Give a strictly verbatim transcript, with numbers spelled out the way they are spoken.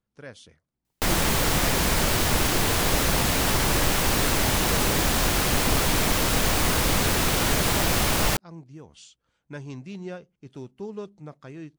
thirteen. Ang Diyos na hindi niya itutulot na kayo'y